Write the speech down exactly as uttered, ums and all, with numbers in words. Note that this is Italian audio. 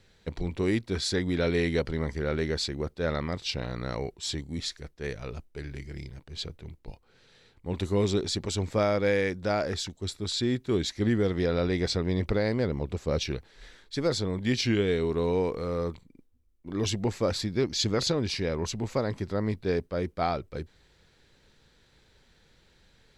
punto it, segui la Lega prima che la Lega segua te alla Marciana o seguisca te alla Pellegrina, pensate un po'. Molte cose si possono fare da e su questo sito. Iscrivervi alla Lega Salvini Premier è molto facile, si versano dieci euro, eh, lo si può fare, si, de- si versano dieci euro, lo si può fare anche tramite PayPal, PayPal.